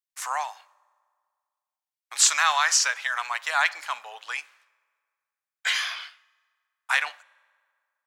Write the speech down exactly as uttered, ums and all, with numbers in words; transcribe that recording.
for all. And so now I sit here and I'm like, yeah, I can come boldly. I don't,